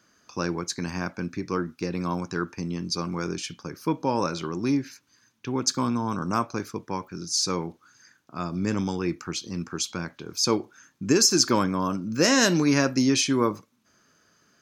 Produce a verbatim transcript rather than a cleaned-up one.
play, what's going to happen. People are getting on with their opinions on whether they should play football as a relief to what's going on or not play football because it's so uh, minimally pers- in perspective. So this is going on. Then we have the issue of